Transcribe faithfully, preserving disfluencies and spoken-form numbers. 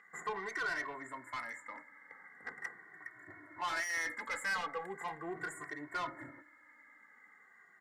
Stone никъде не го виждам това нещо. Мале, тук сега да лутвам до утре сутринта.